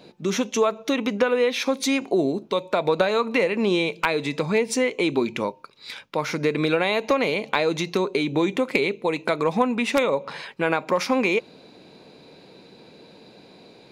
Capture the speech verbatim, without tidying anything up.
দুশো চুয়াত্তর বিদ্যালয়ের সচিব ও তত্ত্বাবধায়কদের নিয়ে আয়োজিত হয়েছে এই বৈঠক। পর্ষদের মিলনায়তনে আয়োজিত এই বৈঠকে পরীক্ষা গ্রহণ বিষয়ক নানা প্রসঙ্গে